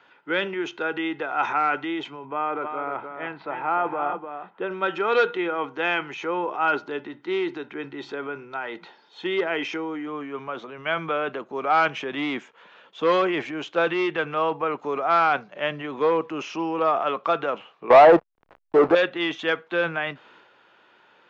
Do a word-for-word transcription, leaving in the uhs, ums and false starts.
When you study the ahadith mubarakah and sahaba, then majority of them show us that it is the twenty-seventh night. See, I show you, you must remember the Quran Sharif. So if you study the noble Quran and you go to Surah Al-Qadr, right? So that is chapter nine.